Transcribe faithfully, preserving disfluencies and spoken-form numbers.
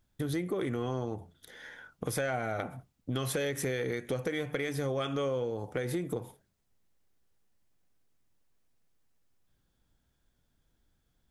cinco y no, o sea, no sé, se- ¿tú has tenido experiencia jugando Play cinco?